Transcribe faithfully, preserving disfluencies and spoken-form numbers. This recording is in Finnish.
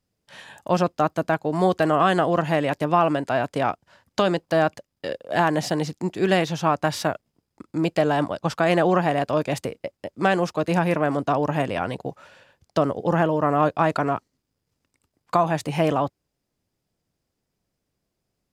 osoittaa tätä, kun muuten on aina urheilijat ja valmentajat ja toimittajat äänessä, niin sitten nyt yleisö saa tässä mitellä, koska ei ne urheilijat oikeasti, mä en usko, että ihan hirveän monta urheilijaa niin kuin ton urheiluuran aikana kauheasti heilauttaa